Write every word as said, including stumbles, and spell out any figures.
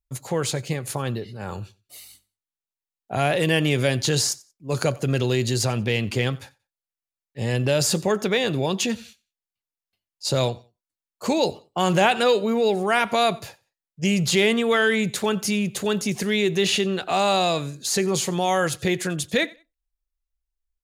of course, I can't find it now. Uh, in any event, just look up the Middle Ages on Bandcamp and uh, support the band, won't you? So, cool. On that note, we will wrap up the January twenty twenty-three edition of Signals from Mars Patrons Pick.